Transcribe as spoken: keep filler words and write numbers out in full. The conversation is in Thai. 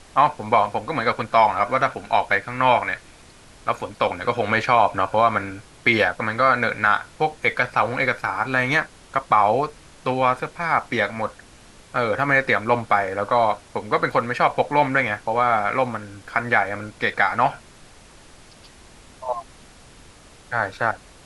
อ๋อผมบอกผมก็เหมือนกับคุณตองนะครับว่าถ้าผมออกไปข้างนอกเนี่ยแล้วฝนตกเนี่ยก็คงไม่ชอบเนาะเพราะว่ามันเปียกมันก็เหนอะหนะพวกเอกสารเอกสารอะไรเงี้ยกระเป๋าตัวเสื้อผ้าเปียกหมดเออถ้าไม่ได้เตรียมร่มไปแล้วก็ผมก็เป็นคนไม่ชอบพกร่มด้วยไงเพราะว่าร่มมันคันใหญ่อะมันเกะกะเนาะใช่ใช่